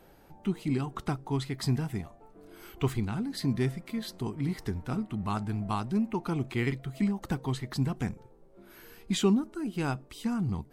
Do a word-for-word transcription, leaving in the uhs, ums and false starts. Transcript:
του χίλια οκτακόσια εξήντα δύο. Το φινάλε συντέθηκε στο Λίχτενταλ του Μπάντεν-Μπάντεν το καλοκαίρι του χίλια οκτακόσια εξήντα πέντε. Η σονάτα για πιάνο